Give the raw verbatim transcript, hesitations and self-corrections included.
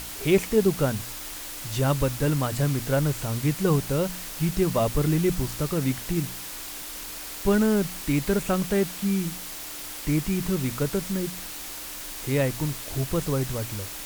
हेच ते दुकान, ज्याबद्दल माझ्या मित्रानं सांगितलं होतं की ते वापरलेली पुस्तकं विकतील. पण ते तर सांगतायत की ते ती इथं विकतच नाहीत. हे ऐकून खूपच वाईट वाटलं.